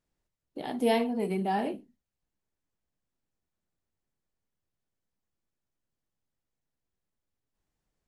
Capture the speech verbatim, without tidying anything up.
thì, thì anh có thể đến đấy.